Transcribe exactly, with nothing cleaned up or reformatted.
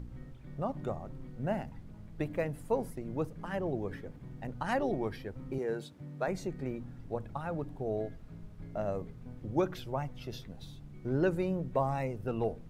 not God, man, became filthy with idol worship. And idol worship is basically what I would call uh, works righteousness, living by the law.